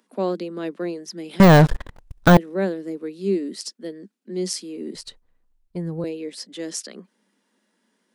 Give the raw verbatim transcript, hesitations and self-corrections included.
quality my brains may have, I'd rather they were used than misused in the way you're suggesting.